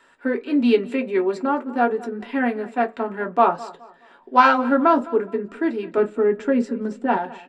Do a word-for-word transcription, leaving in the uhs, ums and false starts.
Her Indian figure was not without its impairing effect on her bust, while her mouth would have been pretty but for a trace of moustache.